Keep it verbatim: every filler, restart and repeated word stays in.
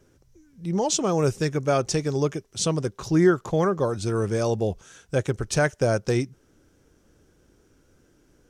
you also might want to think about taking a look at some of the clear corner guards that are available that can protect that. They